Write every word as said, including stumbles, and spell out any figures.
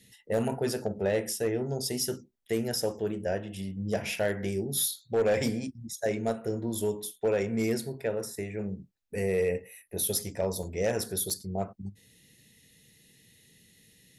É uma coisa complexa, eu não sei se eu tenho essa autoridade de me achar Deus por aí e sair matando os outros por aí, mesmo que elas sejam é, pessoas que causam guerras, pessoas que matam.